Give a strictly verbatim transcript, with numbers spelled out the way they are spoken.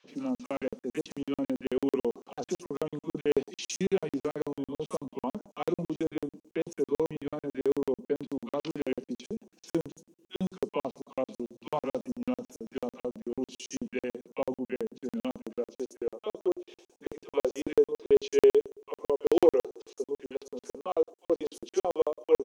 financare de zece milioane de euro. Acest program include și realizarea unui nou sanctuar, are un buget de peste două milioane de euro pentru garduri electrice. Sunt încă patru cazuri doar azi dimineață de la Caldiorus și de pagube generate de aceste atacuri. De câteva zile nu trece aproape o oră să nu primească un semnal, ori din Suceava, ori